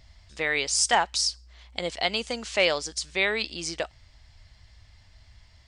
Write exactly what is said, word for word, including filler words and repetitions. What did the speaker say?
various steps, and if anything fails, it's very easy to